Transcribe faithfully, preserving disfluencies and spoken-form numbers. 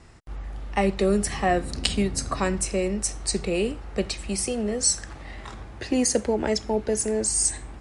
I don't have cute content today, but if you're seeing this, please support my small business.